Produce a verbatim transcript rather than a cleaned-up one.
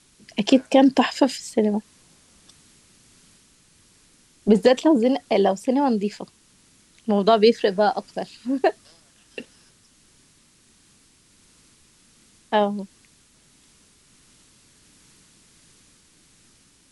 اكيد كان تحفة في السينما، بالذات لو زين... لو سينما نظيفة، الموضوع بيفرق بقى اكتر. اه.